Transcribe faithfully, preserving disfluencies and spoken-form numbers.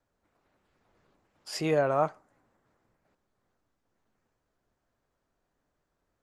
Sí, ¿verdad?